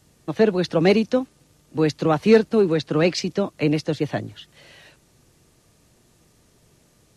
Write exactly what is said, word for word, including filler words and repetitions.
Conocer vuestro mérito, vuestro acierto y vuestro éxito en estos diez años.